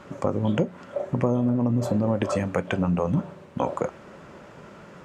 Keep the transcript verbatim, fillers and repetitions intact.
അപ്പോൾ അതുകൊണ്ട് അപ്പോൾ അത് നിങ്ങളൊന്ന് സ്വന്തമായിട്ട് ചെയ്യാൻ പറ്റുന്നുണ്ടോ എന്ന് നോക്കുക.